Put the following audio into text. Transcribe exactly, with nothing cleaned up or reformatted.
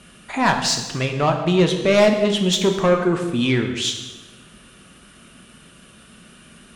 Perhaps it may not be as bad as Mister Parker fears.